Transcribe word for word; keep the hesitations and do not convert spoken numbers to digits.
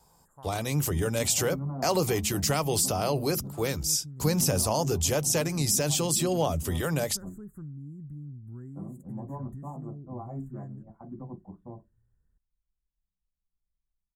Planning for your next trip? Elevate your travel style with Quince. Quince has all the jet-setting essentials you'll want for your next... الموضوع مش صعب بس هو عايز يعني حد بياخد كورسات